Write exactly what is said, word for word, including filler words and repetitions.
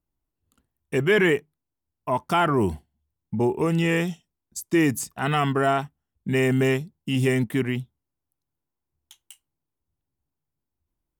Ebere Ọkarụ bụ onye steeti Anambra na-eme ihe nkiri.